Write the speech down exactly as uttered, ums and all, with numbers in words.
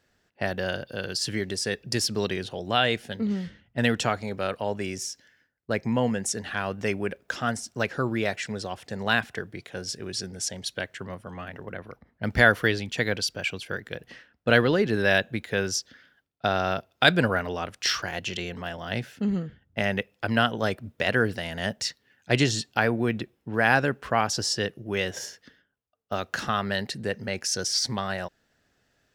had a, a severe dis- disability his whole life, and mm-hmm. and they were talking about all these like moments and how they would const- like her reaction was often laughter because it was in the same spectrum of her mind or whatever. I'm paraphrasing. Check out his special; it's very good. But I related to that because uh, I've been around a lot of tragedy in my life, mm-hmm. and I'm not like better than it. I just I would rather process it with a comment that makes us smile.